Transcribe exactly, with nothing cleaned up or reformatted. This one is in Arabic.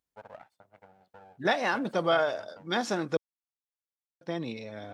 بره احسن حاجه بالنسبه لي من لا يا عم، طب مثلا انت تاني